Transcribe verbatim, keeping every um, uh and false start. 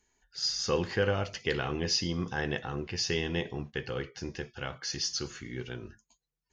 Solcherart gelang es ihm, eine angesehene und bedeutende Praxis zu führen.